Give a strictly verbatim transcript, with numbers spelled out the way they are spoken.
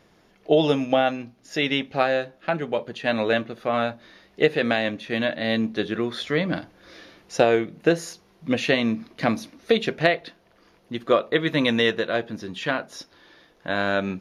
all-in-one C D player, one hundred watt per channel amplifier, F M A M tuner and digital streamer. So this machine comes feature packed. You've got everything in there that opens and shuts. Um,